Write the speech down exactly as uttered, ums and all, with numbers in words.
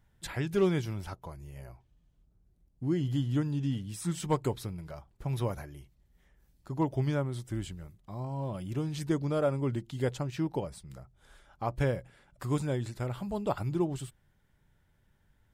잘 드러내주는 사건이에요. 왜 이게 이런 일이 있을 수밖에 없었는가, 평소와 달리. 그걸 고민하면서 들으시면 아, 이런 시대구나라는 걸 느끼기가 참 쉬울 것 같습니다. 앞에 그것은 알기 싫다를 한 번도 안 들어보셔서